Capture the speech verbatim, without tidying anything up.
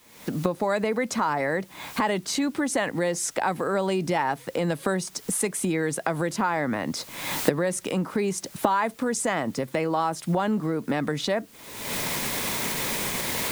before they retired had a two percent risk of early death in the first six years of retirement. The risk increased five percent if they lost one group membership.